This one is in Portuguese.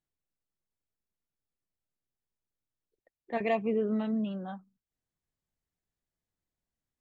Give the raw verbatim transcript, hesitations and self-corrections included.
Está grávida de uma menina.